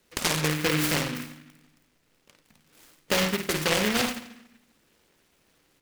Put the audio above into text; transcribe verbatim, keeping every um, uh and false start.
and we'll stay tuned. Thank you for joining us.